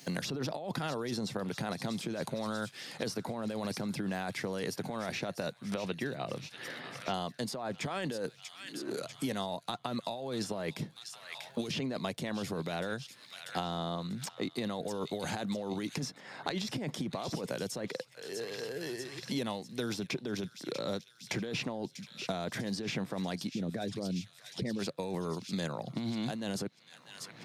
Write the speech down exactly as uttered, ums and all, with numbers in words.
in there. So there's all kind of reasons for them to kind of come through that corner. It's the corner they want to come through naturally. It's the corner I shot that velvet deer out of. Um, and so I'm trying to, you know, I, I'm always like wishing that my cameras were better, um, you know, or, or had more reach, because I just can't keep up with it. It's like, uh, you know, there's a, there's a, a traditional uh, transition from like, you know, guys run cameras over mineral. Mm-hmm. And then it's like,